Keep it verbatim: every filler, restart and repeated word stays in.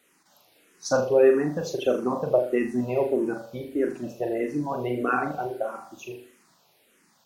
Saltuariamente sacerdote battezza i neoconvertiti al cristianesimo nei mari antartici.